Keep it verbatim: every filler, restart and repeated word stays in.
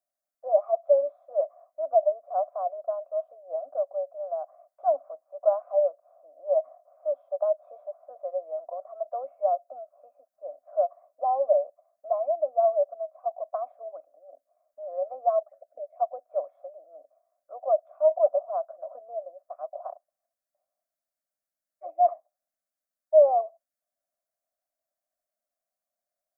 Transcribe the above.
对，还真是。日本的一条法律当中是严格规定了政府机关还有企业四十到七十四岁的员工，他们都需要定期去检测腰围。男人的腰围不能超过八十五厘米，女人的腰围不可以超过九十厘米。如果超过的话，可能会面临罚款。但是，对。